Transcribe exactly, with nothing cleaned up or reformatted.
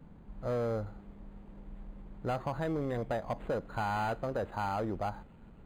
เออแล้วเขาให้มึงยังไป observe ค้าตั้งแต่เช้าอยู่ปะ